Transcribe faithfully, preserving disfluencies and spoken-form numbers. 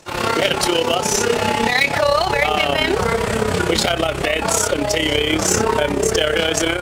We had a tour bus. Very cool, very um, pimpin'. Which had like beds and T Vs and stereos in it.